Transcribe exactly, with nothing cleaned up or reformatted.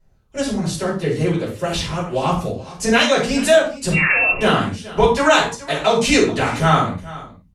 Who doesn't want to start their day with a fresh hot waffle? Tonight, La Quinta, tomorrow, done. Book direct at L Q dot com.